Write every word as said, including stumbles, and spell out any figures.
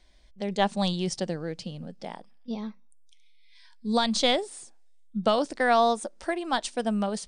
They're definitely used to the routine with dad. Yeah. Lunches, both girls pretty much for the most